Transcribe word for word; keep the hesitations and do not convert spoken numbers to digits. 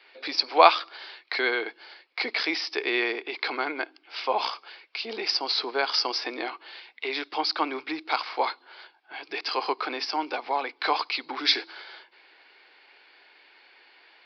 puisse voir que, que Christ est, est quand même fort, qu'il est son sauveur, son Seigneur. Et je pense qu'on oublie parfois d'être reconnaissant, d'avoir les corps qui bougent.